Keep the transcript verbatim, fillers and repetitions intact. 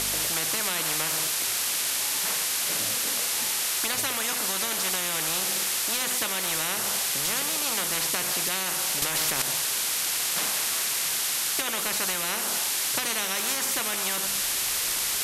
進めてまいります。皆さんもよくご存知のように、イエス様にはじゅうににんの弟子たちがいました。今日の箇所では、彼らがイエス様によって